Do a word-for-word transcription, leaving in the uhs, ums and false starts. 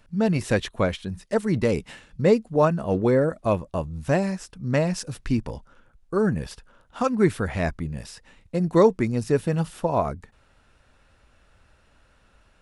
many such questions every day make one aware of a vast mass of people, earnest, hungry for happiness, and groping as if in a fog.